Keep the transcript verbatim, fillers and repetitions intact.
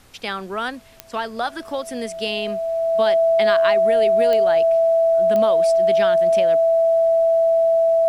down run. So I love the Colts in this game, but, and I, I really, really like the most the Jonathan Taylor